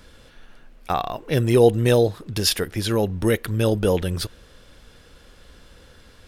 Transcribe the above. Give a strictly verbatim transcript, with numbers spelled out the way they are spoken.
uh, in the old mill district. These are old brick mill buildings.